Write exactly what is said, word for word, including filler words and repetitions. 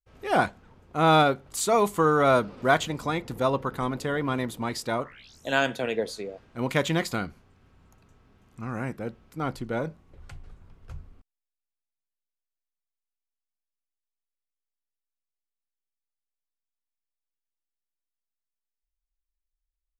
Yeah. Uh, so, for uh, Ratchet and Clank Developer Commentary, my name's Mike Stout. And I'm Tony Garcia. And we'll catch you next time. All right, that's not too bad.